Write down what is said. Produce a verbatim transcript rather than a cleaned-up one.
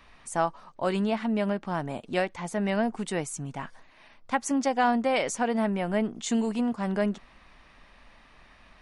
어린이 한 명을 포함해 열다섯 명을 구조했습니다. 탑승자 가운데 서른한 명은 중국인 관광객